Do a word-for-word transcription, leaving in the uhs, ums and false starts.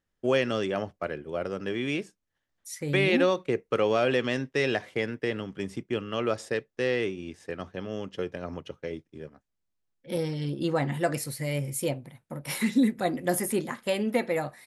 bueno, digamos, para el lugar donde vivís, Sí. pero que probablemente la gente en un principio no lo acepte y se enoje mucho y tengas mucho hate y demás. Eh, y bueno, es lo que sucede siempre, porque bueno, no sé si la gente, pero